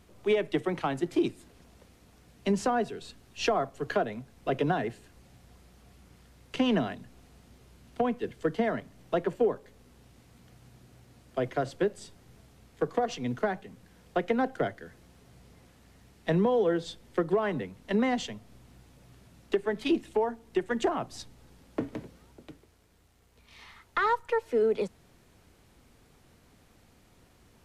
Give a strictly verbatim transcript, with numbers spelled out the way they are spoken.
We have different kinds of teeth. Incisors, sharp for cutting, like a knife. Canine, pointed for tearing, like a fork. Bicuspids, for crushing and cracking, like a nutcracker. And molars for grinding and mashing. Different teeth for different jobs. After food is